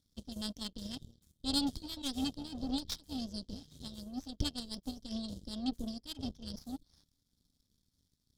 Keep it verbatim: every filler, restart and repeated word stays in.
करण्यात येत आहे. परंतु या मागणीकडे दुर्लक्ष केलं जातं. या मागणीसाठी गावातील काही लोकांनी पुढाकार घेतला असून